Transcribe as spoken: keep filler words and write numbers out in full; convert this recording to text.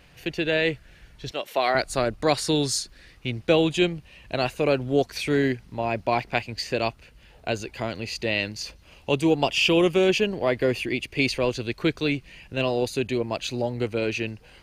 for today, just not far outside Brussels in Belgium, and I thought I'd walk through my bikepacking setup as it currently stands. I'll do a much shorter version where I go through each piece relatively quickly, and then I'll also do a much longer version